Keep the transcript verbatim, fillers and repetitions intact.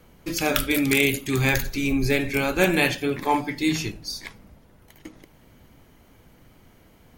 Attempts have been made to have teams enter other national competitions.